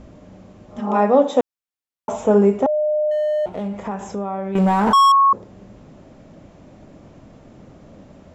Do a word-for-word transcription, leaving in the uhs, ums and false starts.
The Bible tells us a little in Casuarina.